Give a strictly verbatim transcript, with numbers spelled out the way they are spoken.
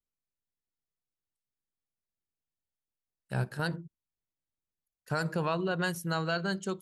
Ya kan, kanka vallahi ben sınavlardan çok